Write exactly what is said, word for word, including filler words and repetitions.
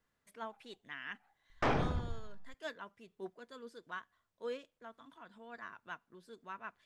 เราผิดนะเออถ้าเกิดเราผิดปุ๊บก็จะรู้สึกว่าอุ๊ยเราต้องขอโทษอะแบบรู้สึกว่าแบบ